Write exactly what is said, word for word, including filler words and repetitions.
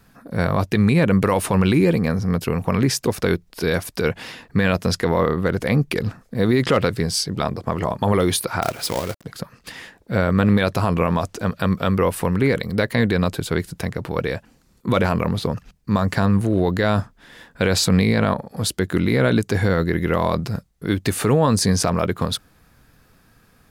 Och att det är mer den bra formuleringen som jag tror en journalist ofta är ute efter, mer att den ska vara väldigt enkel. Det är klart att det finns ibland att man vill ha, man vill ha just det här svaret. Liksom. Men mer att det handlar om att en, en, en bra formulering. Där kan ju det naturligtvis vara viktigt att tänka på vad det, vad det handlar om och så. Man kan våga resonera och spekulera i lite högre grad utifrån sin samlade kunskap.